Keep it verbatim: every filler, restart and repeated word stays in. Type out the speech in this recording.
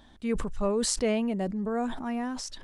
Do you propose staying in Edinburgh? I asked.